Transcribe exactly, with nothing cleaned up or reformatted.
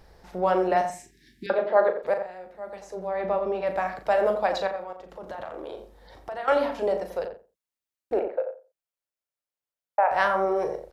one less work in prog- uh, progress to worry about when we get back, but I'm not quite sure if I want to put that on me. But I only have to knit the foot. Really good. Um,